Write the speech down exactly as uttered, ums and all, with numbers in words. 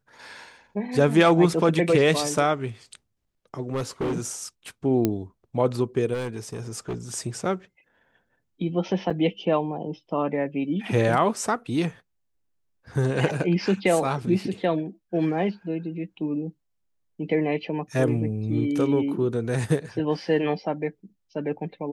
Já vi Ah, alguns então você pegou podcasts, spoiler. sabe? Algumas Sim. coisas, tipo, modus operandi, assim, essas coisas assim, sabe? E você sabia que é uma história verídica? Real, sabia. Isso que é, o- isso Sabia. que é um- o mais doido de tudo. Internet é uma É coisa muita que, loucura, né? se você não saber, saber controlar,